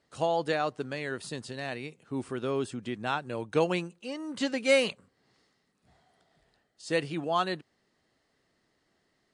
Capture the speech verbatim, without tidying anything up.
called out the mayor of Cincinnati, who, for those who did not know, going into the game, said he wanted